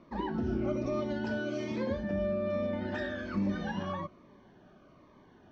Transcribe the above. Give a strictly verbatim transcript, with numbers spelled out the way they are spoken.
I'm gonna love you.